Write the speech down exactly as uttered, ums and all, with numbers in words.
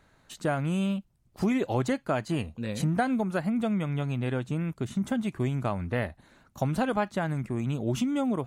시장이 구일 어제까지 네. 진단검사 행정명령이 내려진 그 신천지 교인 가운데 검사를 받지 않은 교인이 오십 명으로